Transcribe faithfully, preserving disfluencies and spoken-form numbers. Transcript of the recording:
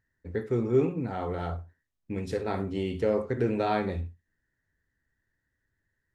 cái phương hướng nào là mình sẽ làm gì cho cái tương lai này.